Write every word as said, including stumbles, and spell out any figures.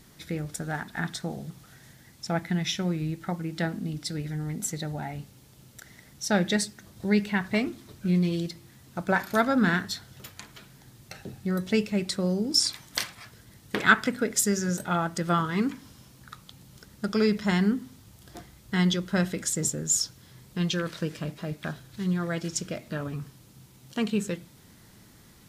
feel to that at all. So I can assure you, you probably don't need to even rinse it away. So just recapping, you need a black rubber mat, your applique tools, the Appliquick scissors are divine, a glue pen, and your perfect scissors, and your applique paper, and you're ready to get going. Thank you for